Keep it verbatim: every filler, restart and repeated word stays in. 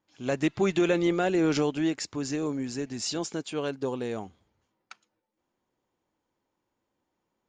La dépouille de l'animal est aujourd'hui exposée au musée des sciences naturelles d'Orléans.